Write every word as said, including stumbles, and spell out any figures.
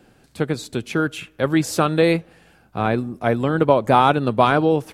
took us to church every Sunday. I, I learned about God in the Bible